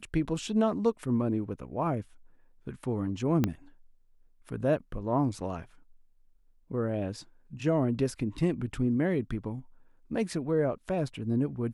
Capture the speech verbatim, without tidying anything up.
Rich people should not look for money with a wife, but for enjoyment, for that prolongs life. Whereas jarring discontent between married people makes it wear out faster than it would